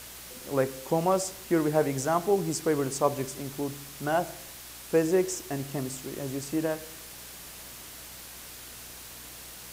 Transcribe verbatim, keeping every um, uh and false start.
like commas. Here we have example. His favorite subjects include math, physics, and chemistry. As you see that,